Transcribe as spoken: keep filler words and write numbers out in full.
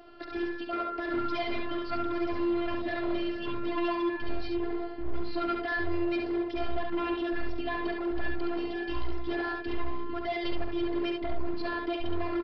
Sono danni che la con tanto di schierati, modelli fatti in mente conciate